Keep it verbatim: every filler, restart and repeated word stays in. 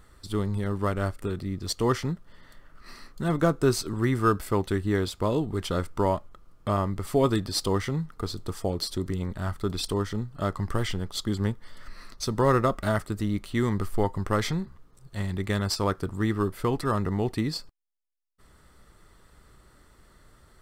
doing here right after the distortion. And I've got this reverb filter here as well, which I've brought um, before the distortion because it defaults to being after distortion, uh, compression, excuse me. So brought it up after the E Q and before compression. And again I selected reverb filter under multis.